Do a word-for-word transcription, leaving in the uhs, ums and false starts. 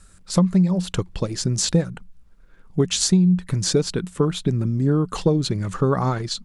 something else took place instead, which seemed to consist at first in the mere closing of her eyes.